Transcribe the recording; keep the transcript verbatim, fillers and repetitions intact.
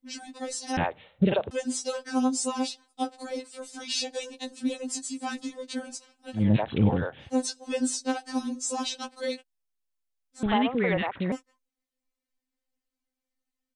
Wins dot com slash upgrade for free shipping and three hundred sixty-five day returns on your next order. That's wins dot com slash upgrade. Planning for your next order.